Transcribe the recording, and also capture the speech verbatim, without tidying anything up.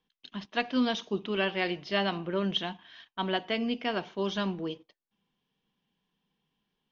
Es tracta d'una escultura realitzada en bronze amb la tècnica de fosa en buit.